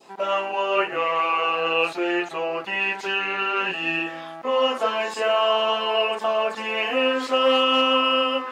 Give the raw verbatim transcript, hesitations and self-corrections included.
但我愿随主的旨意，落在小草尖上。